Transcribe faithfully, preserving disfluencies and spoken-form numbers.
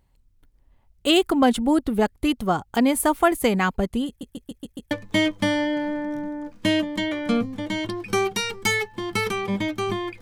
એક મજબૂત વ્યક્તિત્વ અને સફળ સેનાપતિ